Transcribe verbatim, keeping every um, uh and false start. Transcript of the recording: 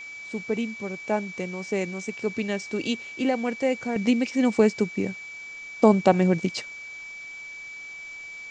súper importante, no sé, no sé qué opinas tú. Y, y la muerte de Carl, dime que si no fue estúpida, tonta, mejor dicho.